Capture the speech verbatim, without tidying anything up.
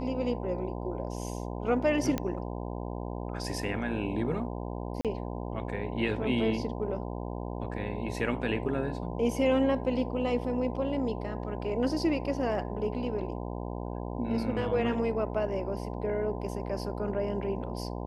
películas. Romper el círculo. ¿Así se llama el libro? Sí. Ok. Y es, Romper y... el círculo. Ok. ¿Hicieron película de eso? Hicieron la película y fue muy polémica porque no sé si ubiques a Blake Lively. Es una no, güera no. muy guapa de Gossip Girl que se casó con Ryan Reynolds.